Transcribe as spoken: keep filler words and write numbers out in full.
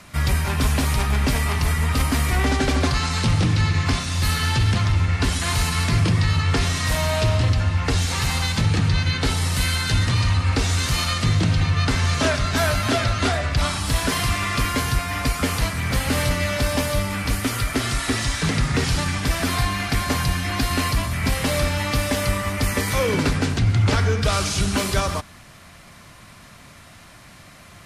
大师们干嘛？